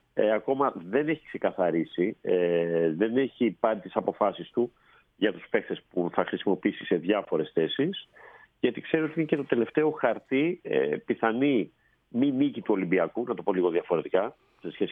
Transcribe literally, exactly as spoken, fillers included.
ε, ακόμα δεν έχει ξεκαθαρίσει, ε, δεν έχει πάρει τις αποφάσεις του για τους παίκτες που θα χρησιμοποιήσει σε διάφορες θέσεις, γιατί ξέρει ότι είναι και το τελευταίο χαρτί ε, πιθανή μη νίκη του Ολυμπιακού, να το πω λίγο διαφορετικά, σε σχέση